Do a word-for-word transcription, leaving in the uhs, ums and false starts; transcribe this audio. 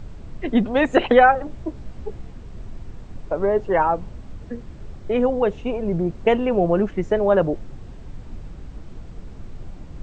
يتمسح يعني. ماشي يا عم. ايه هو الشيء اللي بيتكلم وملوش لسان ولا بق؟